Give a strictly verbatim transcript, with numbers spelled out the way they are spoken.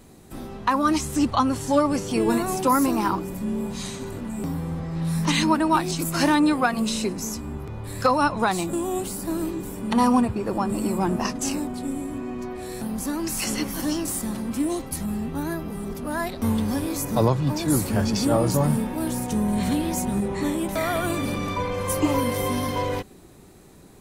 I want to sleep on the floor with you when it's storming out. And I want to watch you put on your running shoes, go out running, and I want to be the one that you run back to. Because I love you. I love you too, Cassie Salazar.